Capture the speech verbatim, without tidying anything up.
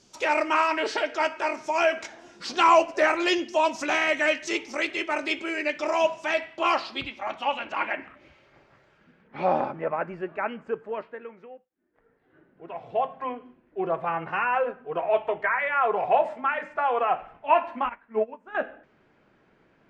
Germanische Göttervolk, schnaubt der Lindwurm flegelt Siegfried über die Bühne, grob, fett, Bosch, wie die Franzosen sagen. Oh, mir war diese ganze Vorstellung so... Oder Hottel, oder Van Haal, oder Otto Geier, oder Hoffmeister, oder Ottmar Klose.